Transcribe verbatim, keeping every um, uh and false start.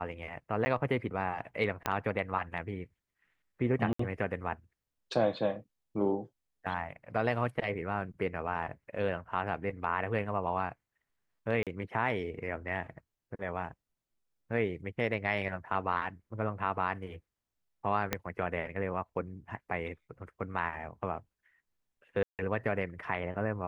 อะไรเงี้ยตอนแรกก็เข้าใจผิดว่าไอ้รองเท้าจอร์แดนวันนะพี่พี่รู้จักใช่ไหมจอร์แดนวันใช่ใช่รู้ใช่ตอนแรกก็เข้าใจผิดว่ามันเป็นแบบว่าเออรองเท้าสำหรับเล่นบาสแล้วเพื่อนก็มาบอกว่าเฮ้ยไม่ใช่แบบเนี้ยก็เลยว่าเฮ้ยไม่ใช่ได้ไงรองเท้าบาสมันก็รองเท้าบาสนี่เพราะว่าเป็นของจอร์แดนก็เลยว่าค้นไปค้นมาก็แบบเออหรือว่าจอร์แดนเป็นใครแล้วก็เริ่ม